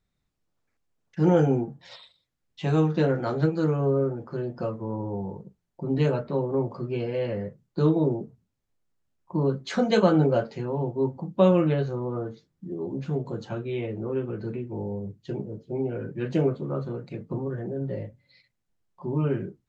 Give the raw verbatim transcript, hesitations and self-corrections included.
저는 제가 볼 때는 남성들은 그러니까 그 군대 갔다 오는 그게 너무 그 천대받는 것 같아요. 그 국방을 위해서 엄청 그 자기의 노력을 들이고 정, 정열, 열정을 쏟아서 이렇게 근무를 했는데 그걸